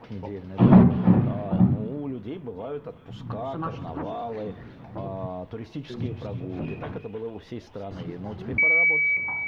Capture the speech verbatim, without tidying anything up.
недельный. Ну, у людей бывают отпуска, карнавалы, туристические прогулки. Так это было у всей страны. Но теперь пора работать.